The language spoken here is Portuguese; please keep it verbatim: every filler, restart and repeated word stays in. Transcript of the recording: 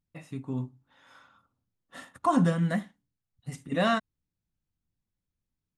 Aí fico acordando, né? Respirando.